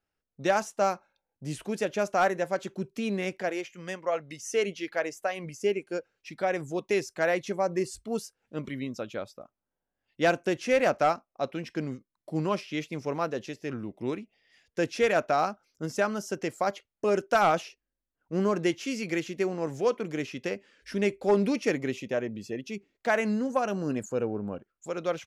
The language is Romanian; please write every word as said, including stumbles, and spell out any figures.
De asta discuția aceasta are de-a face cu tine care ești un membru al bisericii, care stai în biserică și care votezi, care ai ceva de spus în privința aceasta. Iar tăcerea ta, atunci când cunoști și ești informat de aceste lucruri, tăcerea ta înseamnă să te faci părtaș unor decizii greșite, unor voturi greșite și unei conduceri greșite ale bisericii, care nu va rămâne fără urmări, fără doar și